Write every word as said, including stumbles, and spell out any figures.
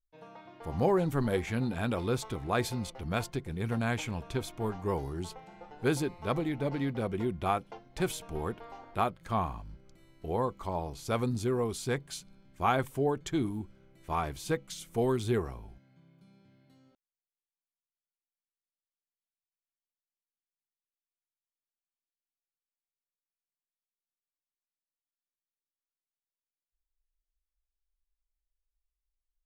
For more information and a list of licensed domestic and international TIFSport growers, visit w w w dot tifsport dot com or call seven zero six, five four two, five six four zero.